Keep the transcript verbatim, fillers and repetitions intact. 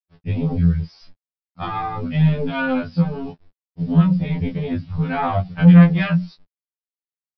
dangerous. Um, and uh, so once A B B is put out, I mean, I guess